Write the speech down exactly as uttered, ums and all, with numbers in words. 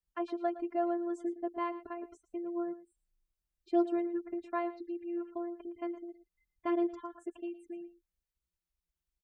I should like to go and listen to the bagpipes in the woods. Children who contrive to be beautiful and contented, that intoxicates me.